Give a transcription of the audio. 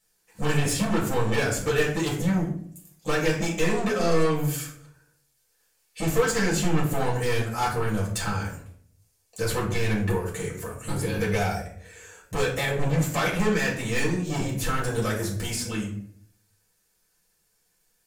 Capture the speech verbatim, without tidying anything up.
When it's human form, yes. But at the, if you, like at the end of, he first got his human form in Ocarina of Time. That's where Ganondorf came from. He's okay. the guy. But at, when you fight him at the end, he, he turns into like this beastly